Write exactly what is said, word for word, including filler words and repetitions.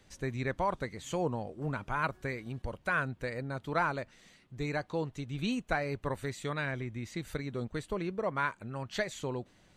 Ste di report che sono una parte importante e naturale dei racconti di vita e professionali di Sigfrido in questo libro, ma non c'è solo